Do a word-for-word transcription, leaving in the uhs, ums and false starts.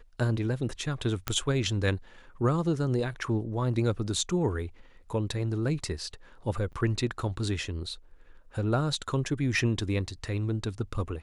and eleventh chapters of Persuasion, then, rather than the actual winding up of the story, contain the latest of her printed compositions, her last contribution to the entertainment of the public.